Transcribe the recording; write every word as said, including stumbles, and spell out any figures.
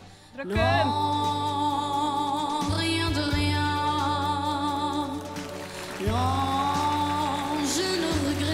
Drukken! Non, rien de rien. Non.